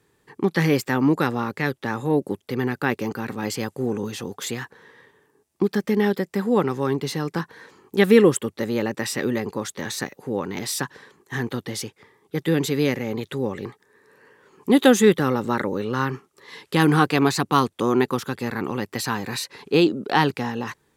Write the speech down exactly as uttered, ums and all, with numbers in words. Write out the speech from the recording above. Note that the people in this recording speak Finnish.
Mutta heistä on mukavaa käyttää houkuttimena kaikenkarvaisia kuuluisuuksia. Mutta te näytätte huonovointiselta ja vilustutte vielä tässä ylenkosteassa huoneessa, hän totesi ja työnsi viereeni tuolin. Nyt on syytä olla varuillaan. Käyn hakemassa palttoonne, koska kerran olette sairas. Ei, älkää lähtö.